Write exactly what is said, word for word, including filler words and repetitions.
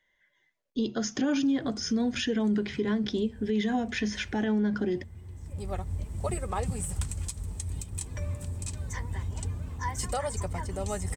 I ostrożnie odsunąwszy rąbek firanki, wyjrzała przez szparę na korytarz. 이봐라, 꼬리를 말고 있어. 장난해? 뒤 떨어질까 봐, 뒤 넘어질까.